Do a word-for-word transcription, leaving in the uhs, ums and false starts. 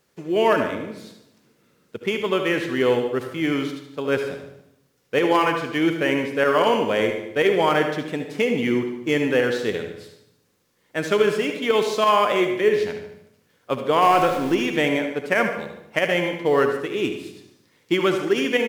warnings, the people of Israel refused to listen. They wanted to do things their own way. They wanted to continue in their sins. And so Ezekiel saw a vision of God leaving the temple, heading towards the east. He was leaving